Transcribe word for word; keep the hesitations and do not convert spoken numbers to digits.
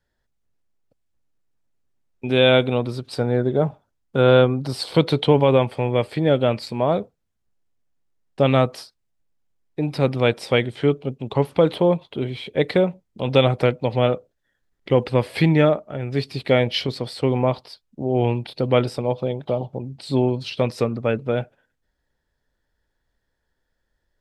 Ja, genau, der siebzehn-Jährige. Ähm, das vierte Tor war dann von Rafinha ganz normal. Dann hat Inter drei zwei geführt mit einem Kopfballtor durch Ecke. Und dann hat halt nochmal, glaub, Rafinha einen richtig geilen Schuss aufs Tor gemacht. Und der Ball ist dann auch reingegangen. Und so stand es dann drei drei.